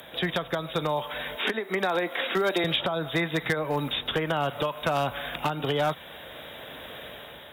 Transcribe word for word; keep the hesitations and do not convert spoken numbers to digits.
Natürlich das Ganze noch Philipp Minarik für den Stall Seseke und Trainer Doktor Andreas